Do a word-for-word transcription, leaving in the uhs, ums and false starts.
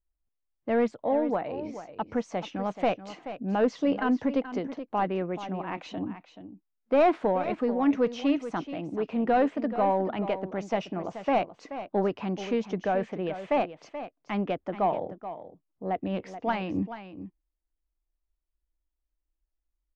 There is always a processional effect, mostly unpredicted by the original action. Therefore, if we want to achieve something, we can go for the goal and get the processional effect, or we can choose to go for the effect and get the goal. Let me explain.